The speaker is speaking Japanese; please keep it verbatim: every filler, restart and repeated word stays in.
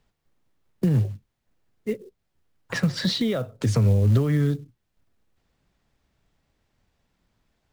うん。え、その寿司屋ってその、どういう